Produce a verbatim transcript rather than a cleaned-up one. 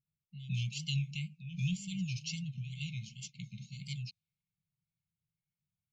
No obstante, no fueron los chinos los primeros los que produjeron